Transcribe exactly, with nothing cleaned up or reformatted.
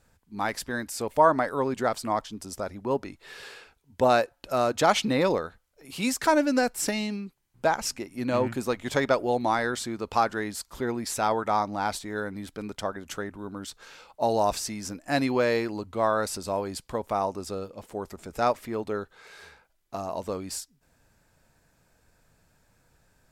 my experience so far, my early drafts and auctions is that he will be. But uh, Josh Naylor, he's kind of in that same basket, you know, because mm-hmm. like you're talking about Will Myers, who the Padres clearly soured on last year, and he's been the target of trade rumors all off season anyway. Lagares is always profiled as a, a fourth or fifth outfielder, uh, although he's